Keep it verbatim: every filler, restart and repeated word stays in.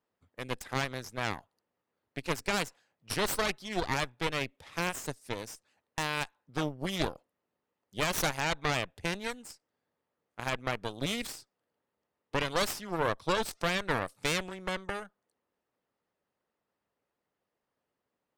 And the time is now. Because, guys, just like you, I've been a pacifist at the wheel. Yes, I had my opinions. I had my beliefs. But unless you were a close friend or a family member,